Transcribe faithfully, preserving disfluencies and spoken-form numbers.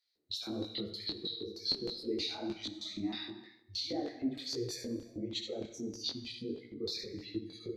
Está nas pessoas deixarem de sonhar. Diariamente você recebe um convite para desistir de tudo que você vive.